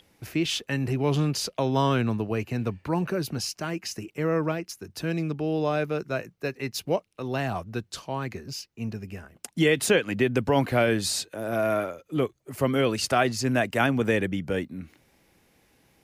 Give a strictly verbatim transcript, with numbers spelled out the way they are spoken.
Fish, and he wasn't alone on the weekend. The Broncos' mistakes, the error rates, the turning the ball over, that, that it's what allowed the Tigers into the game. Yeah, it certainly did. The Broncos, uh, look, from early stages in that game, were there to be beaten.